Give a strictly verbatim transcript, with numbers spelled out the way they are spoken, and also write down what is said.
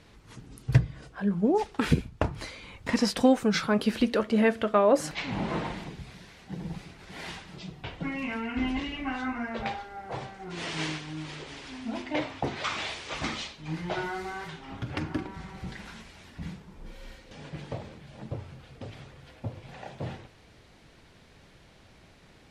Hallo? Katastrophenschrank. Hier fliegt auch die Hälfte raus. Okay.